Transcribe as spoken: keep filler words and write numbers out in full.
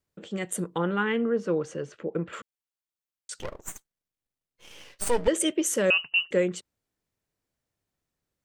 Looking at some online resources for improving skills. So this episode is going to